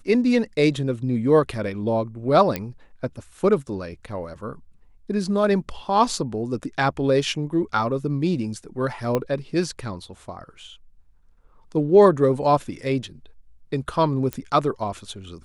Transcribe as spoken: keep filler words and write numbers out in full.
Indian agent of New York had a log dwelling at the foot of the lake, however, it is not impossible that the appellation grew out of the meetings that were held at his council fires. The war drove off the agent, in common with the other officers of the